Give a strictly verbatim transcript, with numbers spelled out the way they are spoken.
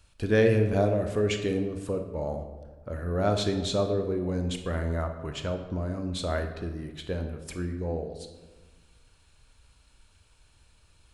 Today have had our first game of football. A harassing southerly wind sprang up, which helped my own side to the extent of three goals.